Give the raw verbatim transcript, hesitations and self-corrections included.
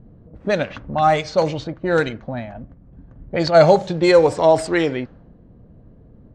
finished, my Social Security plan. Okay, so I hope to deal with all three of these.